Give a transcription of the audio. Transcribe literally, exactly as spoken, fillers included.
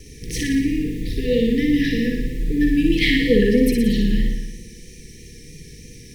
ฉันขอร้องได้ไหมคะมันไม่มีทางอื่นแล้วจริงๆเหรอคะ